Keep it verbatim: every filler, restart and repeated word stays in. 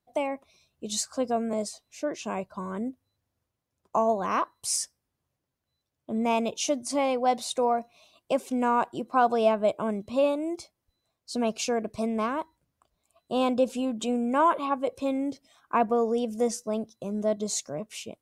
there, you just click on this search icon, all apps, and then it should say web store. If not, you probably have it unpinned, so make sure to pin that. And if you do not have it pinned, I will leave this link in the description.